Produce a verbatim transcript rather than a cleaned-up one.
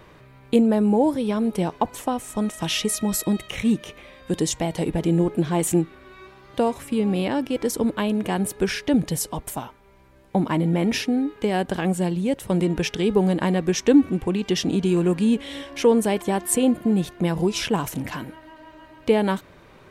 In Memoriam der Opfer von Faschismus und Krieg wird es später über den Noten heißen. Doch vielmehr geht es um ein ganz bestimmtes Opfer. Um einen Menschen, der drangsaliert von den Bestrebungen einer bestimmten politischen Ideologie schon seit Jahrzehnten nicht mehr ruhig schlafen kann. Der nach